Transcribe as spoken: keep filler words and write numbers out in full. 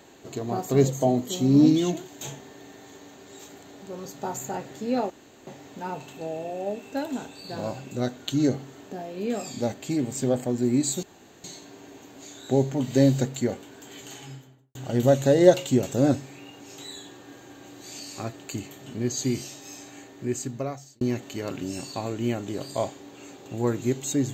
Aqui é uma três pontinhos. Vamos passar aqui, ó, na volta. Na, da, ó, daqui, ó. Daí, ó. Daqui você vai fazer isso. Pôr por dentro aqui, ó. Aí vai cair aqui, ó, tá vendo? Aqui, nesse, nesse bracinho aqui, a linha, a linha ali, ó. Vou erguer pra vocês